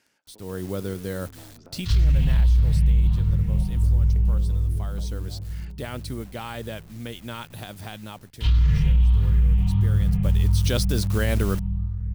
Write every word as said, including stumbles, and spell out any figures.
story, whether they're teaching on a national stage and they're the most influential person in the fire service, down to a guy that may not have had an opportunity to share a story or an experience, but it's just as grand a